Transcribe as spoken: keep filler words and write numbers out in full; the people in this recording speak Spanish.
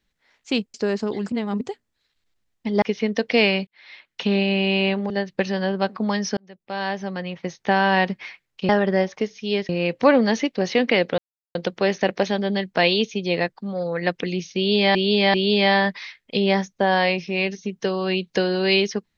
Sí, todo eso últimamente. en la que siento que, que las personas van como en son de paz a manifestar, que la verdad es que sí es eh, por una situación que de pronto puede estar pasando en el país y llega como la policía y hasta ejército y todo eso